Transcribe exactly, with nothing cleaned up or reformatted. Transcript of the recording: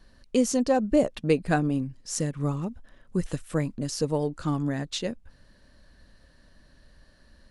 "Isn't a bit becoming," said Rob, with the frankness of old comradeship.